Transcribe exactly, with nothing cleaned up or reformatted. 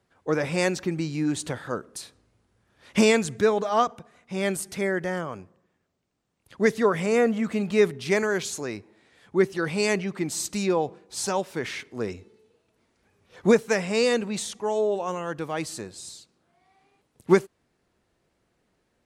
or the hands can be used to hurt. Hands build up, hands tear down. With your hand, you can give generously. With your hand, you can steal selfishly. With the hand, we scroll on our devices. With